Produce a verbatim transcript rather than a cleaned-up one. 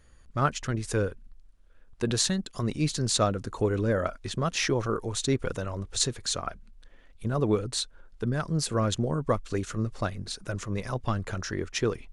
March twenty-third. The descent on the eastern side of the Cordillera is much shorter or steeper than on the Pacific side. In other words, the mountains rise more abruptly from the plains than from the alpine country of Chile.